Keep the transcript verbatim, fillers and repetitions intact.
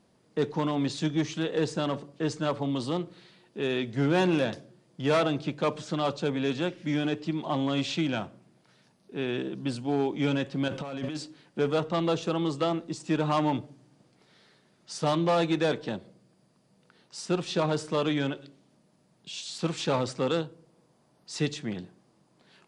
ekonomisi güçlü esnaf, esnafımızın e, güvenle yarınki kapısını açabilecek bir yönetim anlayışıyla e, biz bu yönetime talibiz ve vatandaşlarımızdan istirhamım, sandığa giderken sırf şahısları sırf şahısları seçmeyelim.